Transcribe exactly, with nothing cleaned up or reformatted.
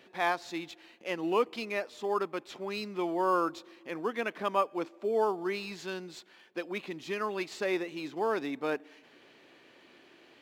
passage and looking at sort of between the words, and we're going to come up with four reasons that we can generally say that he's worthy. But